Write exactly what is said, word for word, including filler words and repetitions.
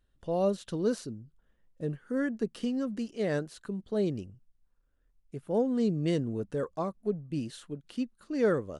paused to listen, and heard the king of the ants complaining, "If only men with their awkward beasts would keep clear of us."